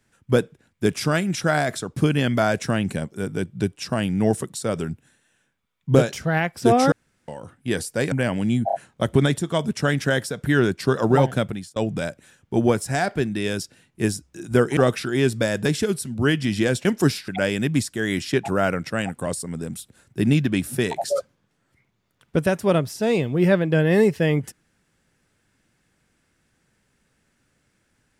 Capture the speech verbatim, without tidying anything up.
But the train tracks are put in by a train company, the, the, the train, Norfolk Southern. But the tracks the are? Tra- are? Yes, they come down. When you, like when they took all the train tracks up here, the tra- a rail right. company sold that. But what's happened is, is their infrastructure is bad. They showed some bridges yesterday, infrastructure today, and it'd be scary as shit to ride on a train across some of them. They need to be fixed. But that's what I'm saying. We haven't done anything to